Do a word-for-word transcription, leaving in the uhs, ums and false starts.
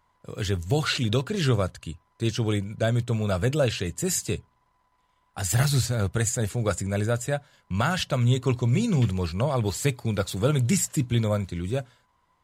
že vošli do križovatky, tie, čo boli, dajme tomu, na vedľajšej ceste, a zrazu sa prestane fungovať signalizácia, máš tam niekoľko minút možno, alebo sekúnd, ak sú veľmi disciplinovaní tí ľudia,